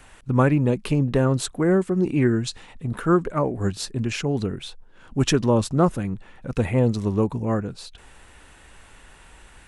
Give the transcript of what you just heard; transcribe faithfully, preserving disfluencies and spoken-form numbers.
The mighty neck came down square from the ears and curved outwards into shoulders, which had lost nothing at the hands of the local artist.